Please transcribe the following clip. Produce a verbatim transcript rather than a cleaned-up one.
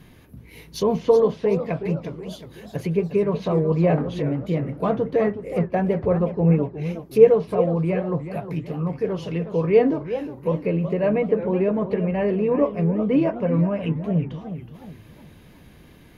Son solo seis capítulos, así que quiero saborearlos, ¿se me entiende? ¿Cuántos de ustedes están de acuerdo conmigo? Quiero saborear los capítulos, no quiero salir corriendo, porque literalmente podríamos terminar el libro en un día, pero no es el punto.